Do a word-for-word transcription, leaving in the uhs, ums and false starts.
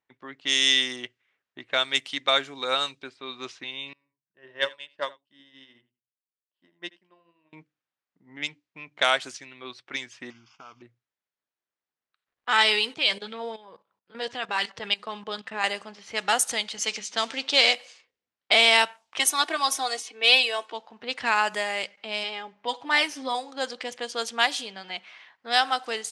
Porque ficar meio que bajulando pessoas assim é realmente algo que, que meio que não en- me encaixa assim nos meus princípios, sabe? Ah, eu entendo. No, no meu trabalho também como bancária acontecia bastante essa questão, porque é, a questão da promoção nesse meio é um pouco complicada, é um pouco mais longa do que as pessoas imaginam, né? Não é uma coisa